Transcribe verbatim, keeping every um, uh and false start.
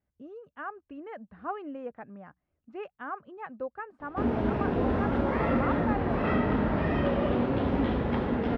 ᱤᱧ ᱟᱢ ᱛᱤᱱᱟᱹᱜ ᱫᱷᱟᱣ ᱤᱧ ᱞᱟᱹᱭ ᱟᱠᱟᱫ ᱢᱮᱭᱟ ᱡᱮ ᱟᱢ ᱤᱧᱟᱹᱜ ᱫᱚᱠᱟᱱ ᱥᱟᱢᱟᱝ ᱨᱮ ᱟᱢᱟᱜ ᱫᱚᱠᱟᱱ ᱵᱟᱢ ᱛᱟᱦᱮᱱᱟ?